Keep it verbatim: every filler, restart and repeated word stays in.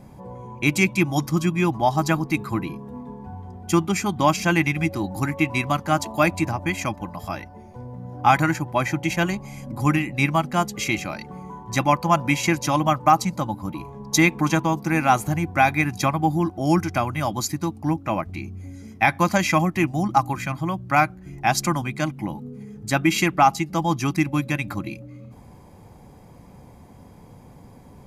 এটি একটি মধ্যযুগীয় মহাজাগতিক ঘড়ি। চোদ্দশো দশ সালে নির্মিত ঘড়িটির নির্মাণ কাজ কয়েকটি ধাপে সম্পন্ন হয়। আঠারোশো পঁয়ষট্টি সালে ঘড়ির নির্মাণ কাজ শেষ হয়, যা বর্তমান বিশ্বের চলমান প্রাচীনতম ঘড়ি। চেক প্রজাতন্ত্রের রাজধানী প্রাগের জনবহুল ওল্ড টাউনে অবস্থিত ক্লক টাওয়ারটি। এক কথায় শহরটির মূল আকর্ষণ হল প্রাগ অ্যাস্ট্রোনমিক্যাল ক্লক, যা বিশ্বের প্রাচীনতম জ্যোতির্বৈজ্ঞানিক ঘড়ি।